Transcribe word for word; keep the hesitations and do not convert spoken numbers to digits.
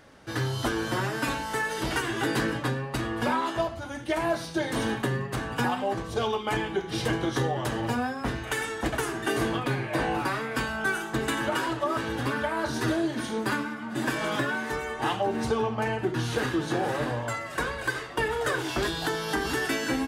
Drive up to the gas station. I'm gonna tell the man to check his oil. Drive up to the gas station. I'm gonna tell a man to check his oil.